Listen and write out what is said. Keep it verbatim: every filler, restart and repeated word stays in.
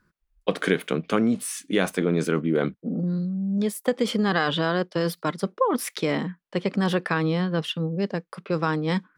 odkrywczą. To nic, ja z tego nie zrobiłem. Niestety się narażę, ale to jest bardzo polskie. Tak jak narzekanie, zawsze mówię, tak kopiowanie.